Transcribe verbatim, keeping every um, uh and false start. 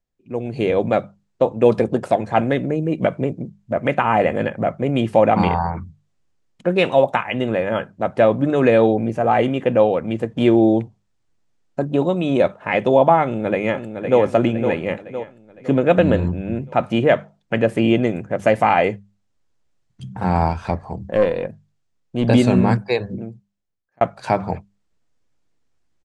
ลงเหวแบบตกโดดจากตึกสองชั้นไม่ไม่ไม่แบบไม่แบบไม่ตายอะไรเงี้ยนะแบบไม่มี fall อ่ damage าก็เกมอวกาศนิดนึงเลยนะแบบจะวิ่งเร็วๆมีสไลด์มีกระโดดมีสกิลสกิลก็มีแบบหายตัวบ้างอะไรเงี้ยโดดสลิงอะไรเงี้ยคือมันก็เป็นเหมือนอืมพับจีที่แบบมันจะซีหนึ่งแบบไซไฟอ่าครับผมเออมีแต่บินส่วนมากเกมอืมครับครับผม